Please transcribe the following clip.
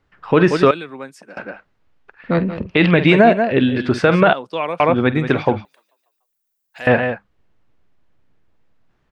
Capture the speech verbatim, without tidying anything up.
خد السؤال الرومانسي ده. قول. ايه المدينة اللي تسمى او تعرف بمدينة الحب؟ ها